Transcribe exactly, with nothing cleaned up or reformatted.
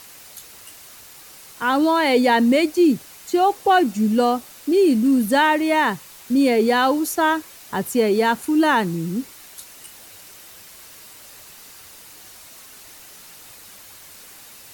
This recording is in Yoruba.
Àwọn ẹ̀yà méjì tí ó pọ̀ jù lọ ní ìlú Zaria ni ẹ̀yà Hausa àti ẹ̀yà Fulani.